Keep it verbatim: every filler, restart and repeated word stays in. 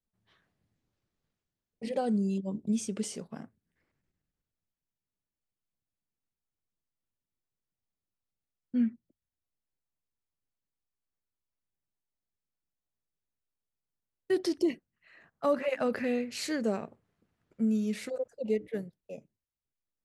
不知道你有你喜不喜欢？嗯，对对对，OK OK，是的，你说的特别准确。